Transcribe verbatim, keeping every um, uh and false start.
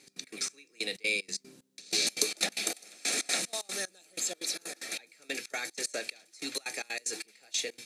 completely in a daze. Oh man, that hurts every time. I come into practice, I've got two black eyes, a concussion,